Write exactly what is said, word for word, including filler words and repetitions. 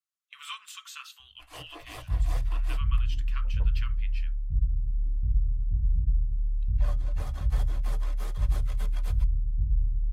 He was unsuccessful on all occasions and never managed to capture the championship.